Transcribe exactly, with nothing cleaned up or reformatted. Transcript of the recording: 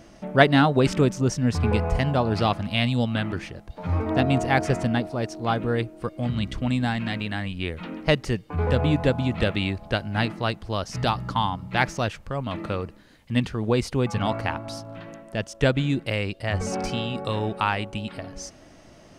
Right now, Wastoids listeners can get ten dollars off an annual membership. That means access to Night Flight's library for only twenty-nine ninety-nine a year. Head to www.nightflightplus.com backslash promo code and enter Wastoids in all caps. That's W A S T O I D S.